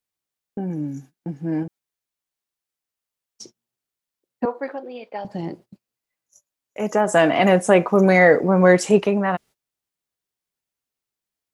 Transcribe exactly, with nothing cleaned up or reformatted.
Mm, mhm. So frequently it doesn't. It doesn't, and it's like when we're when we're taking that